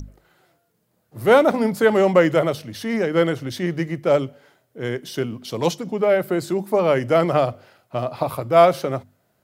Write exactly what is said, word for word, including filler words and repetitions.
ואנחנו נמצאים היום בעידן השלישי, העידן השלישי דיגיטל של שלוש נקודה אפס, שהוא כבר העידן החדש.